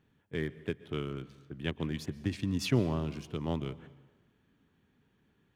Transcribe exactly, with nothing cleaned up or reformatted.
Et peut-être, heu, c'est bien qu'on ait eu cette définition, hein, justement de